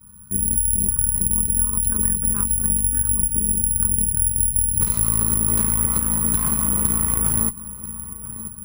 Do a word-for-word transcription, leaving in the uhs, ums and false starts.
And yeah, I will give you a little tour of my open house when I get there, and we'll see how the day goes.